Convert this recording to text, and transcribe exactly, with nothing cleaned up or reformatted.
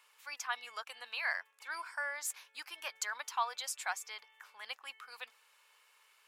every time you look in the mirror. Through Hers, you can get dermatologist-trusted, clinically proven